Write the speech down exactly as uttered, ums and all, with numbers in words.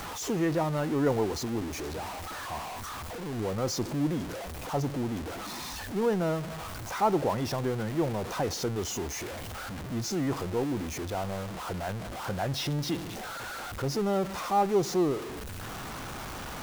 数学家呢又认为我是物理学家，啊，我呢是孤立的，他是孤立的，因为呢他的广义相对论用了太深的数学，以至于很多物理学家呢很难很难亲近。可是呢，他又是